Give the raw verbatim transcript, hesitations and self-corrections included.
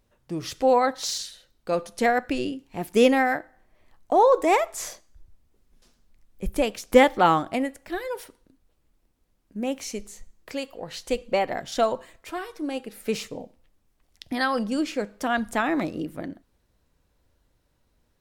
do sports, go to therapy, have dinner. All that, it takes that long, and it kind of makes it click or stick better. So try to make it visual. You know, use your time timer even.